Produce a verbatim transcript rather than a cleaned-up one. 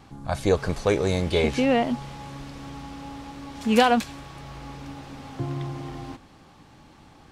I feel completely engaged. You do it. You got him.